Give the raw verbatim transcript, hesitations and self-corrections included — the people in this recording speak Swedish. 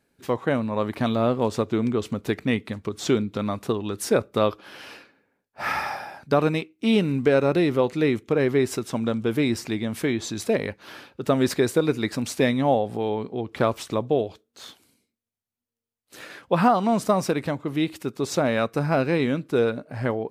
situationer där vi kan lära oss att umgås med tekniken på ett sunt och naturligt sätt, där, där den är inbäddad i vårt liv på det viset som den bevisligen fysiskt är. Utan vi ska istället liksom stänga av och, och kapsla bort. Och här någonstans är det kanske viktigt att säga att det här är ju inte H